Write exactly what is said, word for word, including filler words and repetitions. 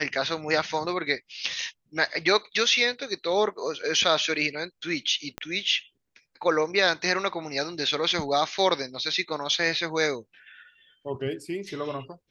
el caso muy a fondo porque me- yo, yo siento que todo, o, o sea, se originó en Twitch y Twitch, Colombia antes era una comunidad donde solo se jugaba Fortnite, no sé si conoces ese juego. Ok, sí, sí lo conozco.